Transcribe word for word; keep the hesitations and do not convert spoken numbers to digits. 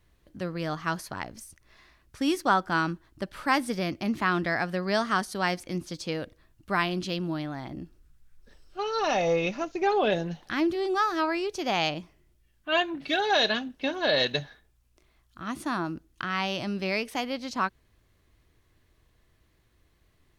The Real Housewives. Please welcome the president and founder of the Real Housewives Institute, Brian J. Moylan. Hi, how's it going? I'm doing well. How are you today? I'm good. I'm good. Awesome. I am very excited to talk.